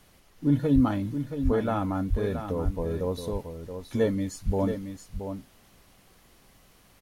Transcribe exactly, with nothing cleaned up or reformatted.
Wilhelmine fue la amante del todopoderoso Clemens von